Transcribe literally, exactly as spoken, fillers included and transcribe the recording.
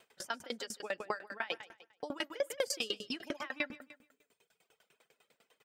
something just wouldn't work right. Well, with this machine, you can have your